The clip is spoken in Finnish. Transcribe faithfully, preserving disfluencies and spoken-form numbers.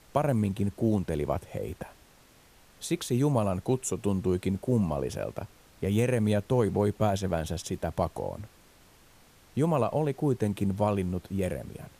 paremminkin kuuntelivat heitä. Siksi Jumalan kutsu tuntuikin kummalliselta, ja Jeremia toivoi pääsevänsä sitä pakoon. Jumala oli kuitenkin valinnut Jeremian.